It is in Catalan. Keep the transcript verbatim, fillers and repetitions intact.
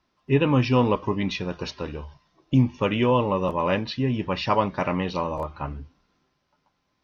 Era major en la província de Castelló, inferior en la de València i baixava encara més a la d'Alacant.